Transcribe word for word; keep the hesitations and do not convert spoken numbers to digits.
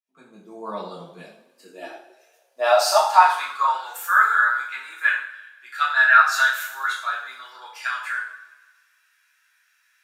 open the door a little bit to that. Now, sometimes we go a little further, and we can even become that outside force by being a little counter